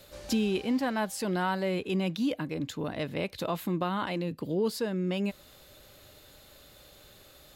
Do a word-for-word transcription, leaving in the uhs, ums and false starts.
Die Internationale Energieagentur erwägt offenbar eine große Menge